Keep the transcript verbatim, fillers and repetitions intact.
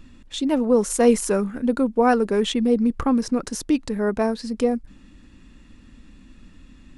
She never will say so, and a good while ago she made me promise not to speak to her about it again.